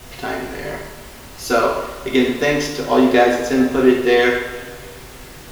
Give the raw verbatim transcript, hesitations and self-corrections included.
time there. So again, thanks to all you guys that's inputted there.